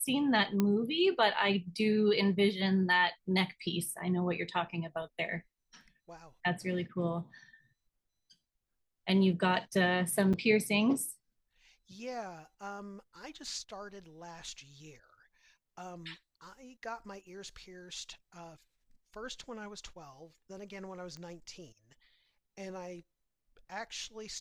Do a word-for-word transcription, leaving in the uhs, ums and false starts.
seen that movie, but I do envision that neck piece. I know what you're talking about there. Wow. That's really cool. And you've got uh, some piercings. Yeah, um, I just started last year. Um, I got my ears pierced uh, first when I was twelve, then again when I was nineteen. And I actually